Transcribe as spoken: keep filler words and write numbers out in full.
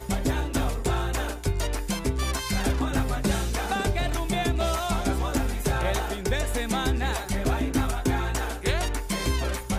Pachanga urbana, traemos la pachanga, pa' que rumbiemos, hagamos la risada, el fin de semana, que vaina bacana, ¿qué? Esto es